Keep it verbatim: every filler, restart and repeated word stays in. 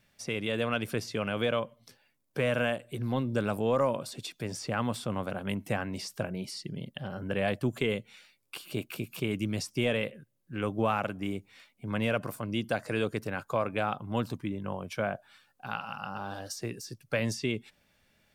seria ed è una riflessione, ovvero per il mondo del lavoro, se ci pensiamo, sono veramente anni stranissimi. Andrea, e tu che, che, che, che di mestiere lo guardi in maniera approfondita, credo che te ne accorga molto più di noi. Cioè, uh, se, se tu pensi